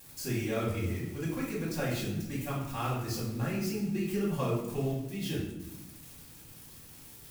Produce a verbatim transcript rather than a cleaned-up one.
C E O here with a quick invitation to become part of this amazing beacon of hope called Vision.